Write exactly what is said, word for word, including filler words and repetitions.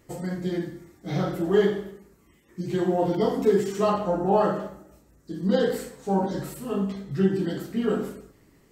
maintain a healthy weight. P K water doesn't taste flat or boiled. It makes for an excellent drinking experience.